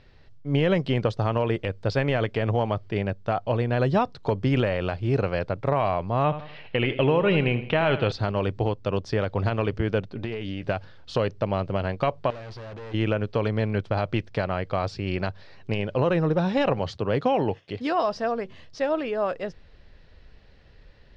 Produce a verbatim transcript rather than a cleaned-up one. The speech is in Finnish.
Mielenkiintoistahan oli, että sen jälkeen huomattiin, että oli näillä jatkobileillä hirveätä draamaa. Eli Loreenin käytöshän oli puhuttanut siellä, kun hän oli pyytänyt D J:tä soittamaan tämän hänen kappaleensa, ja D J:llä nyt oli mennyt vähän pitkään aikaa siinä, niin Loreen oli vähän hermostunut, eikö ollutkin? Joo, se oli, se oli joo. Ja